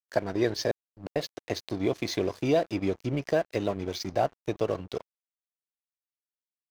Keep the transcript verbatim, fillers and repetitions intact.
canadiense, Best estudió fisiología y bioquímica en la Universidad de Toronto.